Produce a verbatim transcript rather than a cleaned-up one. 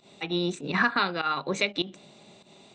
リースに母がおしゃけ